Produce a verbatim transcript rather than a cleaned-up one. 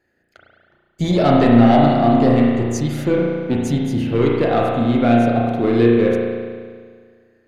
Die an den Namen angehängte Ziffer bezieht sich heute auf die jeweils aktuelle Version.